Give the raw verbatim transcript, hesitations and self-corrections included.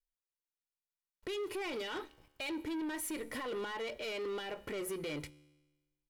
Piny Kenya en piny ma sirkal mare en mar president.